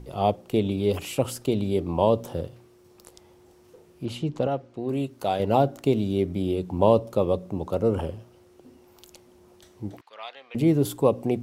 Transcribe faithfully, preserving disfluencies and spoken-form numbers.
आपके लिए, हर शख्स के लिए मौत है, इसी तरह पूरी कायनात के लिए भी एक मौत का वक्त मुकर्रर है। कुरान मजीद उसको अपनी